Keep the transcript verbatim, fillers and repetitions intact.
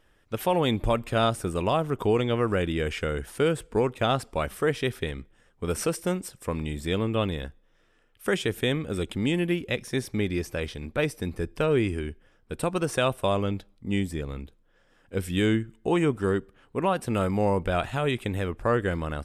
The following podcast is a live recording of a radio show first broadcast by Fresh F M with assistance from New Zealand On Air. Fresh F M is a community access media station based in Te Tauihu, the top of the South Island, New Zealand. If you or your group would like to know more about how you can have a program on our